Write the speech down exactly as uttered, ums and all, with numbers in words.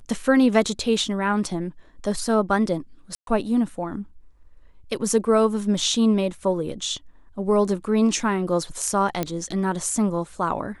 The ferny vegetation around him, though so abundant, was quite uniform. It was a grove of machine-made foliage, a world of green triangles with saw edges and not a single flower.